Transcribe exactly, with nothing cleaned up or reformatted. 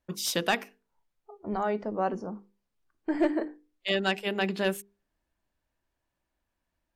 Ci się, tak? No i to bardzo. Jednak, jednak jazz